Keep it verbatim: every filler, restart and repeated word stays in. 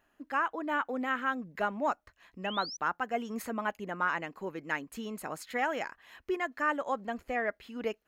Kauna-unahang gamot na magpapagaling sa mga tinamaan ng COVID nineteen sa Australia, pinagkaloob ng Therapeutic